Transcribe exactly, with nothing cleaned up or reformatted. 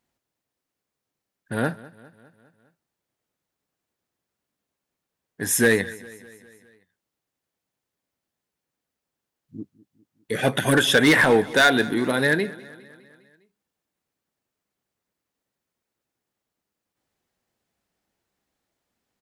ها؟ ازاي يعني؟ يحط حوار الشريحة وبتاع اللي بيقولوا عليه يعني.